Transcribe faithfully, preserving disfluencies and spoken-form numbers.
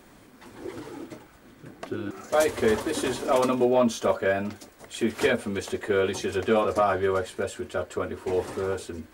But, uh, right Keith, this is our number one stock hen. She came from Mister Curley. She's a daughter of Highview Express, which had twenty-four first, and